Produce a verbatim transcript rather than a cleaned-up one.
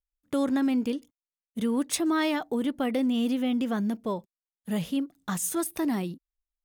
ടൂർണമെന്റിൽ രൂക്ഷമായ ഒരു പട് നേരിവേണ്ടി വന്നപ്പോ റഹീം അസ്വസ്ഥനായി.